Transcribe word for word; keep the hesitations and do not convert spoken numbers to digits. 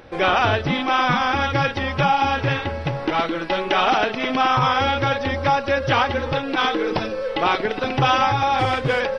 ગંગાજીમાં ગજ ગાજ ગાગડતંગ ગાજીમાં ગજ ગાજ ચાગડતંગ નાગડતંગ બાગડતંગ બાગ